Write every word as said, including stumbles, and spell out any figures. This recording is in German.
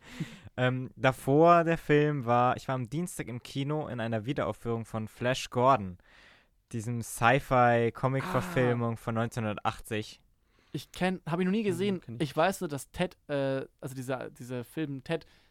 ähm, davor der Film war, ich war am Dienstag im Kino in einer Wiederaufführung von Flash Gordon, diesem Sci-Fi-Comic-Verfilmung ah. von neunzehnhundertachtzig. Ich kenne, habe ich noch nie gesehen. Ich, ich weiß nur, dass Ted, äh, also dieser, dieser Film Ted,